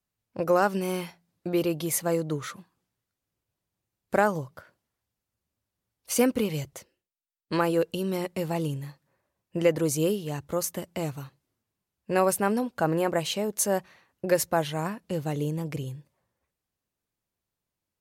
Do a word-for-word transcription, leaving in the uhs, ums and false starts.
Главное — береги свою душу. Пролог. Всем привет. Моё имя Эвалина. Для друзей я просто Эва. Но в основном ко мне обращаются госпожа Эвалина Грин.